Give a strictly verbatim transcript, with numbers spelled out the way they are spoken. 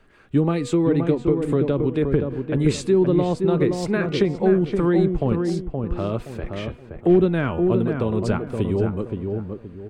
Your mate's already Your mate's got booked already for a double dipping, and you steal the last nugget, snatching all three points. Perfection. Order now on the McDonald's app for your